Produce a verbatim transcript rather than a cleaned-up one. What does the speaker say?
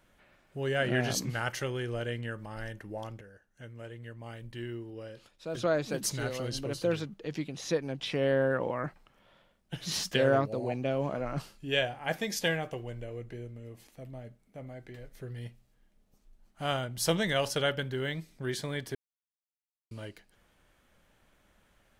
Well, yeah, you're um, just naturally letting your mind wander and letting your mind do what. So that's it, why I said it's ceiling. Naturally but if there's a, if you can sit in a chair or stare out the window, I don't know. Yeah, I think staring out the window would be the move. That might that might be it for me. Um, something else that I've been doing recently to like